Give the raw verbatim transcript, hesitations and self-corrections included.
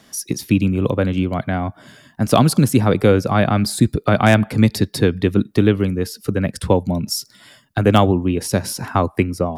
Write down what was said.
It's, it's feeding me a lot of energy right now. And so I'm just going to see how it goes. I, I'm super. I, I am committed to de- delivering this for the next twelve months. And then I will reassess how things are.